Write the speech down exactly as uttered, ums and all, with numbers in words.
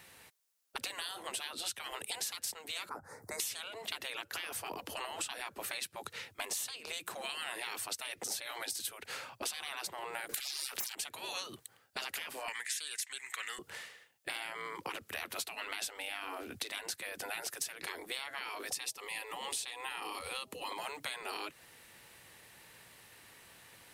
Og det når hun så, så skriver hun, indsatsen virker. Det er sjældent, jeg deler grafer og prognoser her på Facebook. Men se lige kurverne her fra Statens Serum Institut. Og så er der ellers nogle, øh, som så går ud. Altså grafer, hvor man kan se, at smitten går ned. Um, og der, der, der står en masse mere, de danske, den danske tilgang virker, og vi tester mere end nogensinde, og øget brug af mundbind, og